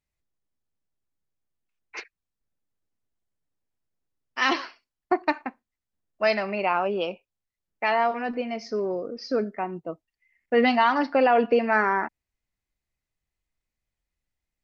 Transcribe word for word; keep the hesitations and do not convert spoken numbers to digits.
Ah, bueno, mira, oye, cada uno tiene su, su encanto. Pues venga, vamos con la última,